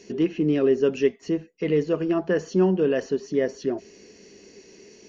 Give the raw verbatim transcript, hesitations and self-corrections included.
Définir les objectifs et les orientations de l'association.